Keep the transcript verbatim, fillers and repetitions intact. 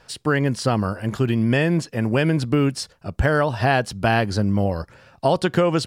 spring and summer, including men's and women's boots, apparel, hats, bags, and more. Alta Cova